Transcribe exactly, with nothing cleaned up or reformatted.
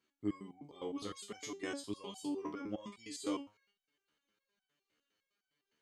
who uh, was our special guest, was also a little bit wonky. So